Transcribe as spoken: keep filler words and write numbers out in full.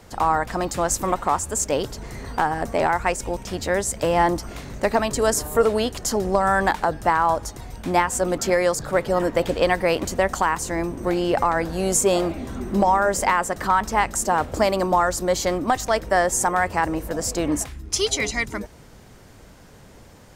are coming to us from across the state. Uh, they are high school teachers, and they're coming to us for the week to learn about NASA materials curriculum that they could integrate into their classroom. We are using Mars as a context, uh, planning a Mars mission, much like the Summer Academy for the students. Teachers heard from